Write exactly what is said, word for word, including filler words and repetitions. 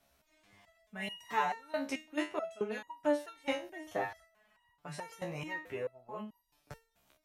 Mae'n cael yn digwydd bod rhywle o gwmpas fan hyn bellach. Os allwn ni helpu o hwn.